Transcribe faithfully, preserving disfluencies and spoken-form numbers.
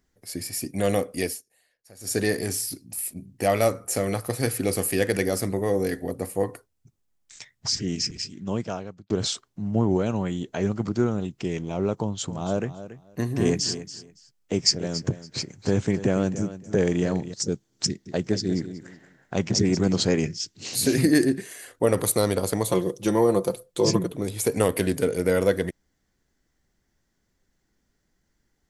Sí, sí, sí. No, no, y es, o sea, esa serie es, te habla, o sea, unas cosas de filosofía que te quedas un poco de what the fuck. Sí, sí, sí. No, y cada capítulo es muy bueno. Y hay un capítulo en el que él habla con su madre, que Ujú. es excelente. Sí, definitivamente deberíamos, o sea, sí, hay que seguir, hay que seguir viendo series. Sí. Bueno, pues nada, mira, hacemos algo. Yo me voy a anotar todo lo que Sí. tú me dijiste. No, que literal, de verdad que